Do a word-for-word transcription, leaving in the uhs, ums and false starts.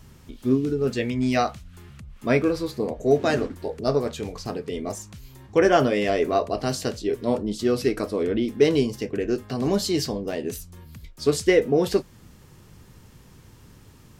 Google のジェミニや Microsoft のコーパイロットなどが注目されています。これらの エーアイ は私たちの日常生活をより便利にしてくれる頼もしい存在です。そしてもう一つ